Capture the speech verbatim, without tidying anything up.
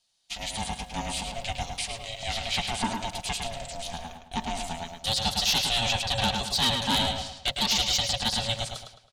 Dziecko w C sześć już w tym roku w całym kraju piętnaście tysięcy pracowników